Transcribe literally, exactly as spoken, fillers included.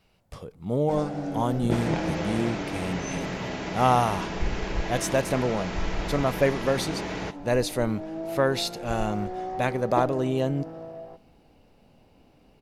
put more on you than you can handle. Ah, that's that's number one. It's one of my favorite verses. That is from first um, back of the Bible, Ian.